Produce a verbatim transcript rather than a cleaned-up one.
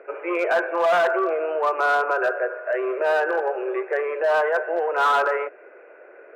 في أزواجهم وما ملكت أيمانهم لكي لا يكون عليهم